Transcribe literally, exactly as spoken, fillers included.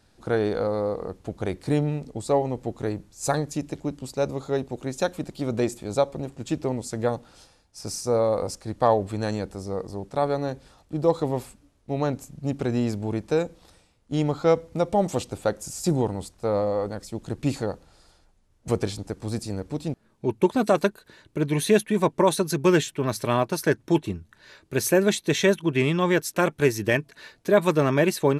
покрай, покрай Крим, особено покрай санкциите, които последваха и покрай всякакви такива действия. Западни, включително сега с а, Скрипал обвиненията за, за отравяне, дойдоха в момент дни преди изборите и имаха напомпващ ефект. Със сигурност а, някакси укрепиха вътрешните позиции на Путин. От тук нататък пред Русия стои въпросът за бъдещето на страната след Путин. През следващите шест години новият стар президент трябва да намери свой